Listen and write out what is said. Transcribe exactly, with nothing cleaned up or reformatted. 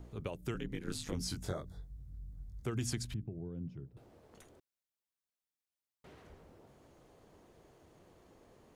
about thirty meters from Suthep. thirty-six people were injured.